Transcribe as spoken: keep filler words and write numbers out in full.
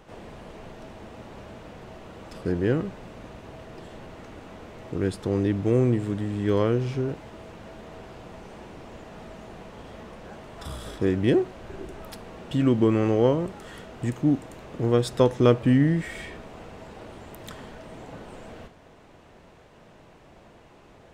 Très bien. Pour l'instant, on est bon au niveau du virage. Très bien. Pile au bon endroit. Du coup, on va start l'A P U.